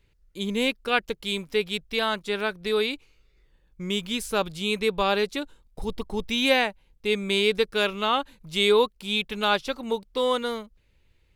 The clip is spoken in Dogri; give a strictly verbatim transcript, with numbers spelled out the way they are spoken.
इ'नें घट्ट कीमतें गी ध्याना च रखदे होई, मिगी सब्जियें दे बारे च खुतखुती ऐ ते मेद करनां जे ओह् कीटनाशक मुक्त होन।